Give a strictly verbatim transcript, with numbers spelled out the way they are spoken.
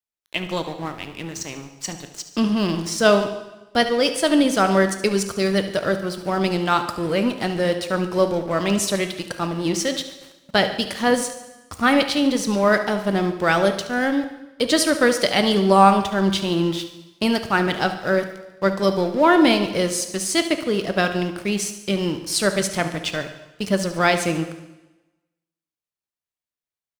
and global warming in the same sentence. Mm-hmm. So by the late seventies onwards, it was clear that the Earth was warming and not cooling, and the term global warming started to be common usage. But because climate change is more of an umbrella term, it just refers to any long-term change in the climate of Earth, where global warming is specifically about an increase in surface temperature because of rising